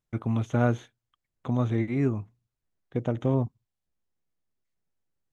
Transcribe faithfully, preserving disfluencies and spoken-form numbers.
¿Cómo estás? ¿Cómo has seguido? ¿Qué tal todo?